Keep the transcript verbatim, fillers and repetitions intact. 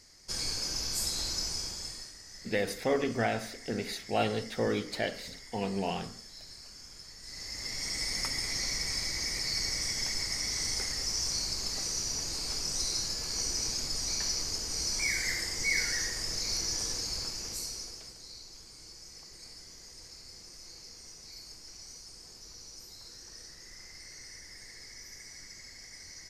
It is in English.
There's photographs and explanatory text online.